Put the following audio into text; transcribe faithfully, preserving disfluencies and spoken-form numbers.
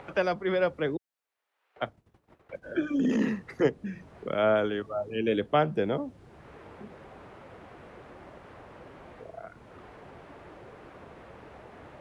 Esta es la primera pregunta. Vale, vale. El elefante, ¿no?